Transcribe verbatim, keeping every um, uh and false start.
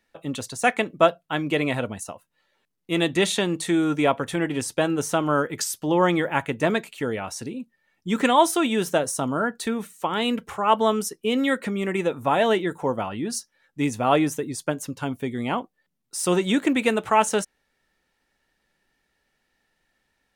in just a second, but I'm getting ahead of myself. In addition to the opportunity to spend the summer exploring your academic curiosity, you can also use that summer to find problems in your community that violate your core values, these values that you spent some time figuring out, so that you can begin the process